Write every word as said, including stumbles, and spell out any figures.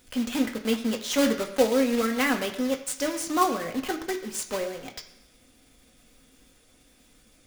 Content with making it shorter before, you are now making it still smaller and completely spoiling it.